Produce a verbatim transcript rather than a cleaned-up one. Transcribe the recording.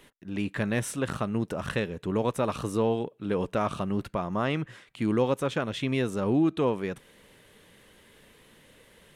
להיכנס לחנות אחרת. הוא לא רצה לחזור לאותה חנות פעמיים, כי הוא לא רצה שאנשים יזהו אותו ויתחילו